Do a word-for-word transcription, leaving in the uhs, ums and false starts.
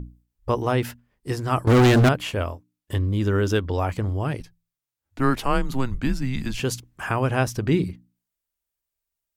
But life is not really a nutshell, and neither is it black and white. There are times when busy is just how it has to be.